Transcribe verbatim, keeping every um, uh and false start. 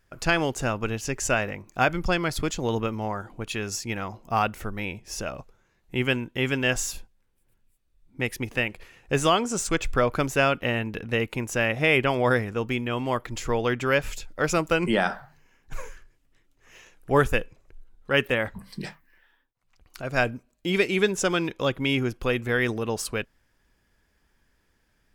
Time will tell, but it's exciting. I've been playing my Switch a little bit more, which is, you know, odd for me. So even even this makes me think. As long as the Switch Pro comes out and they can say, hey, don't worry, there'll be no more controller drift or something. Yeah. Worth it. Right there. Yeah. I've had even even someone like me who's played very little Switch